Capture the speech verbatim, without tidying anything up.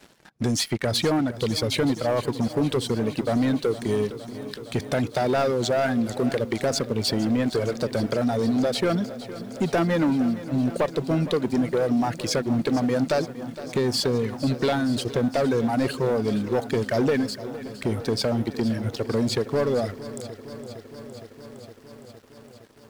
densificación, actualización y trabajo conjunto sobre el equipamiento que, que está instalado ya en la cuenca de la Picasa para el seguimiento y alerta temprana de inundaciones. Y también un, un cuarto punto que tiene que ver más quizá con un tema ambiental, que es eh, un plan sustentable de manejo del bosque de Caldenes, que ustedes saben que tiene nuestra provincia de Córdoba,